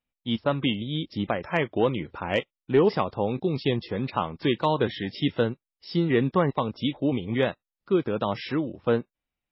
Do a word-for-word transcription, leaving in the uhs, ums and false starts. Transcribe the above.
以三比一击败泰国女排，刘晓彤贡献全场最高的十七分，新人段放及胡明苑各得到十五分。